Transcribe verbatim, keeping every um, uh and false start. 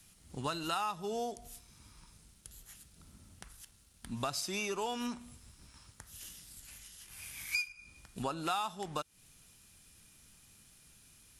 वल्लाहु बसीरुम वल्लाहु